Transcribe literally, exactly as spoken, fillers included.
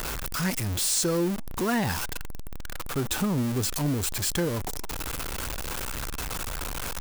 I am so glad." Her tone was almost hysterical.